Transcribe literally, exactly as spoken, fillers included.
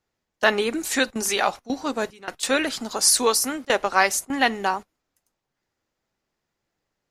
Daneben führten sie auch Buch über die natürlichen Ressourcen der bereisten Länder.